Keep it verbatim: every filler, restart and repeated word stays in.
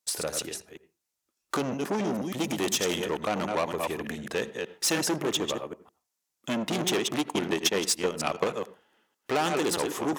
demonstrație. Când pui un plic de ceai într-o cană cu apă fierbinte, se întâmplă ceva. În timp ce plicul de ceai stă în apă, plantele sau fructele